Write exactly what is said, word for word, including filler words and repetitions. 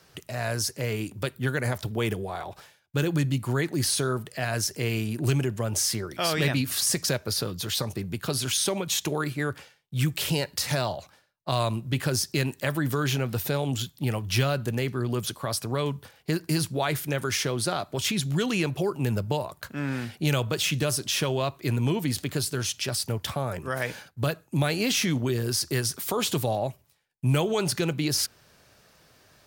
as a, but you're going to have to wait a while. But it would be greatly served as a limited run series, oh, maybe yeah. six episodes or something, because there's so much story here you can't tell. Um, because in every version of the films, you know, Judd, the neighbor who lives across the road, his, his wife never shows up. Well, she's really important in the book, mm. you know, but she doesn't show up in the movies because there's just no time. Right. But my issue is, is first of all, no one's going to be a